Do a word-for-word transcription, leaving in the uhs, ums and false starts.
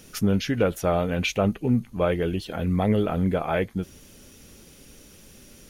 wachsenden Schülerzahlen entstand unweigerlich ein Mangel an geeigneten